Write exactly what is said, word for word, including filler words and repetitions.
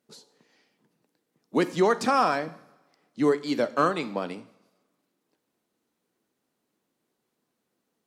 With your time, you are either earning money